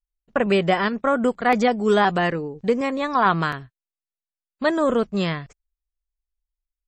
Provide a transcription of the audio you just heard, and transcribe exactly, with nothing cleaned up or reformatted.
perbedaan produk Raja Gula baru dengan yang lama. Menurutnya,